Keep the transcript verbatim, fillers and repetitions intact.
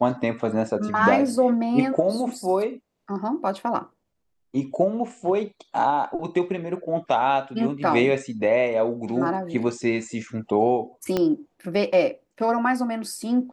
quanto tempo fazendo essa atividade? Mais ou menos. E como foi... Uhum, pode falar. E como foi a, o teu primeiro contato? De onde então, veio essa ideia? O grupo maravilha. Que você se juntou? Sim, é, foram mais ou menos cinco,